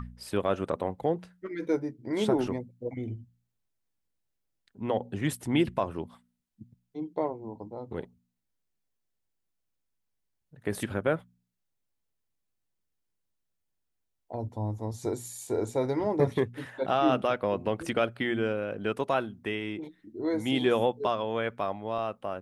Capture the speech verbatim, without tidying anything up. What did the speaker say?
se rajoute à ton compte Non, mais t'as dit mille chaque ou jour. bien trois mille? Non, juste mille par jour. Mille par jour, Oui. d'accord. Qu'est-ce que tu préfères? Attends, attends, ça, ça, ça demande un petit peu de Ah, calcul. d'accord. Donc, tu calcules euh, le total des Oui, mille c'est euros c'est- par, ouais, par mois.